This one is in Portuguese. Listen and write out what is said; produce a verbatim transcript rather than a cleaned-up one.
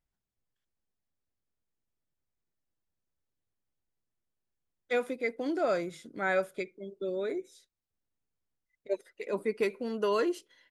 Eu fiquei com dois, mas eu fiquei com dois. Eu fiquei, eu fiquei com dois.